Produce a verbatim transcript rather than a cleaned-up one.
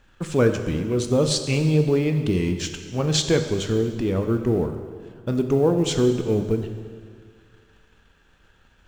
Fledgeby was thus amiably engaged when a step was heard at the outer door, and the door was heard to open